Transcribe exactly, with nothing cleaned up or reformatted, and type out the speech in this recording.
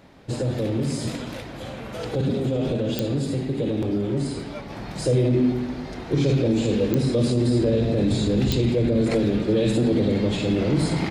Esnaflarımız, katılımcı arkadaşlarımız, teknik elemanlarımız, sayın Uşak hemşehrilerimiz, basınımızın değerli temsilcileri, şehir ve gazi dernekleri, esnaf odaları başkanlarımız,